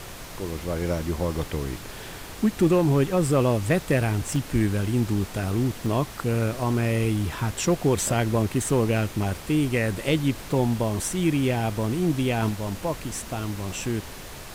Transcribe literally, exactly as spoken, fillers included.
Kolozsvári Rádió hallgatói. Úgy tudom, hogy azzal a veterán cipővel indultál útnak, amely hát sok országban kiszolgált már téged, Egyiptomban, Szíriában, Indiában, Pakisztánban, sőt